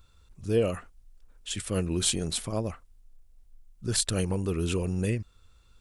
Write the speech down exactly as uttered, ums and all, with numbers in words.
There, she found Lucien's father, this time under his own name.